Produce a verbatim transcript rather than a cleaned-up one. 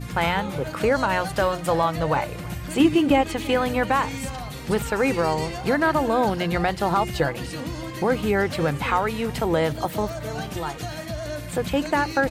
plan with clear milestones along the way, so you can get to feeling your best. With Cerebral, you're not alone in your mental health journey. We're here to empower you to live a fulfilling life. So take that first